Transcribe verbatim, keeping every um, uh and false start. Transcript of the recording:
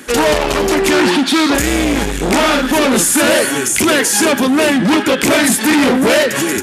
Application to the E, ride for the set. Slick Chevrolet with the place still wet.